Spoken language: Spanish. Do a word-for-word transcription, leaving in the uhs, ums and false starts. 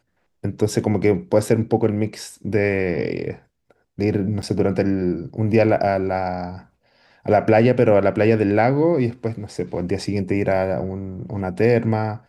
Entonces como que puede ser un poco el mix de, de ir, no sé, durante el- un día a la, a la, a la playa, pero a la playa del lago y después, no sé, pues el día siguiente ir a un- una terma